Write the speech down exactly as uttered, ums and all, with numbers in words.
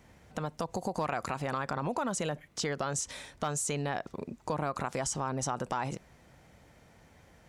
Tämä koko koreografian aikana mukana sillä cheer-tanssin koreografiassa, vaan ne saatetaan